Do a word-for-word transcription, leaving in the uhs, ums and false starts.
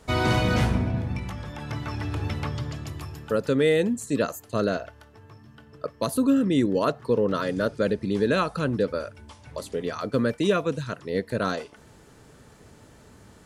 ප්‍රථමයෙන් සිරස්තල පසුගාමී වාත් කොරෝනා එන්නත් වැඩපිළිවෙල අඛණ්ඩව ඔස්ට්‍රේලියා අගමැති අවධාරණය කරයි.